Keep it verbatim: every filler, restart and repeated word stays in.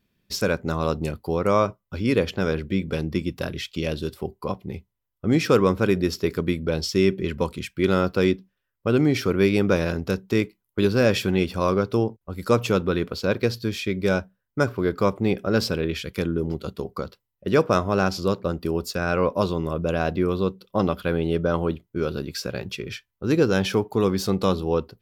szeretne haladni a korral, a híres neves Big Band digitális kijelzőt fog kapni. A műsorban felidézték a Big Band szép és bakis pillanatait, majd a műsor végén bejelentették, hogy az első négy hallgató, aki kapcsolatba lép a szerkesztőséggel, meg fogja kapni a leszerelésre kerülő mutatókat. Egy japán halász az Atlanti-óceánról azonnal berádiózott, annak reményében, hogy ő az egyik szerencsés. Az igazán sokkoló viszont az volt,